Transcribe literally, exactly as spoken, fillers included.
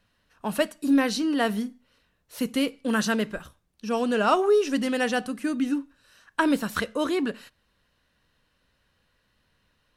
En fait, imagine la vie, c'était on n'a jamais peur. Genre on est là, ah oui, je vais déménager à Tokyo, bisous. Ah mais ça serait horrible.